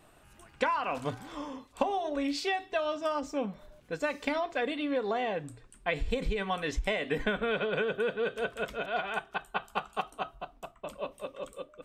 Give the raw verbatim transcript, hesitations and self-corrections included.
Got him! Holy shit, that was awesome! Does that count? I didn't even land. I hit him on his head.